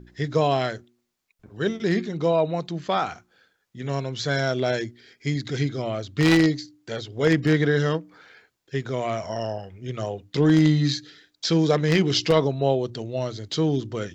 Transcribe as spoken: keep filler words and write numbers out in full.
he guard really he can guard one through five. You know what I'm saying? Like he's he guards bigs that's way bigger than him. He guard um, you know, threes, twos. I mean, he would struggle more with the ones and twos, but